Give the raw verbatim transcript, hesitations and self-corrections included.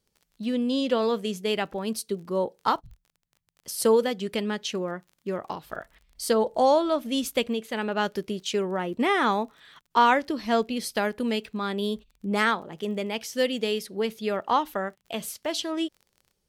you need all of these data points to go up so that you can mature your offer. So all of these techniques that I'm about to teach you right now are to help you start to make money now, like in the next thirty days with your offer, especially